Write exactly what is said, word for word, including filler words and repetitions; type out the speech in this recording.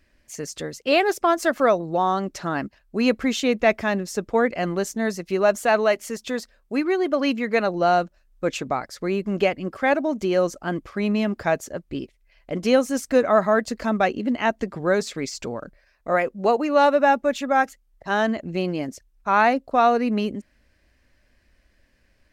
Sisters, and a sponsor for a long time. We appreciate that kind of support. And listeners, if you love Satellite Sisters, we really believe you're going to love ButcherBox, where you can get incredible deals on premium cuts of beef. And deals this good are hard to come by even at the grocery store. All right, what we love about ButcherBox? Convenience. High quality meat and